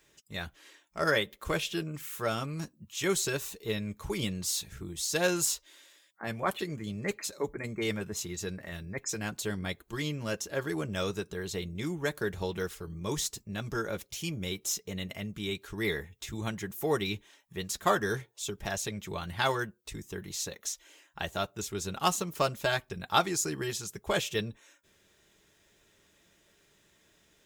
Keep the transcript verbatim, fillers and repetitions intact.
Yeah. All right. Question from Joseph in Queens, who says, I'm watching the Knicks opening game of the season, and Knicks announcer Mike Breen lets everyone know that there is a new record holder for most number of teammates in an N B A career, two hundred forty, Vince Carter, surpassing Juwan Howard, two thirty-six. I thought this was an awesome fun fact and obviously raises the question,